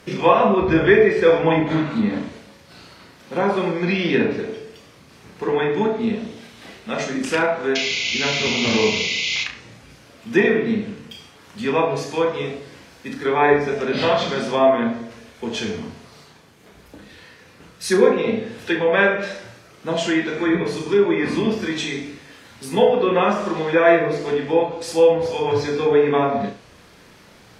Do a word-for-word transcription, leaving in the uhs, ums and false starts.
з вами дивитися в майбутнє. Разом мріяти про майбутнє нашої церкви і нашого народу. Дивні діла Господні відкриваються перед нашими з вами очима. Сьогодні, в той момент нашої такої особливої зустрічі, знову до нас промовляє Господь Бог словом свого святого Євангелія.